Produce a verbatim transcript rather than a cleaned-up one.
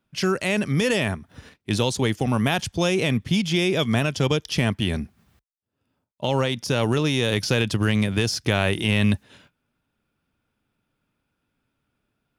and Mid-Am. He is also a former Match Play and P G A of Manitoba champion. All right, uh, really uh, excited to bring this guy in.